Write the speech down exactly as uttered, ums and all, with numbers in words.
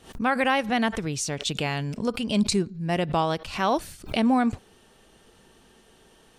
Margaret, I've been at the research again, looking into metabolic health and more importantly,